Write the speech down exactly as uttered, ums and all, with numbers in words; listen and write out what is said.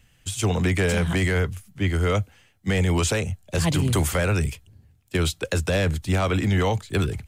stationer, vi kan, vi kan, vi kan høre. Men i U S A, altså du, du fatter det ikke. Det er jo, altså der er, de har vel i New York, jeg ved ikke,